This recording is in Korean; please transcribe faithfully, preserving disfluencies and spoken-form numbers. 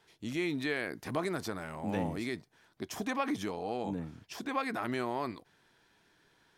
이게 이제 대박이 났잖아요. 네. 이게 초대박이죠. 네. 초대박이 나면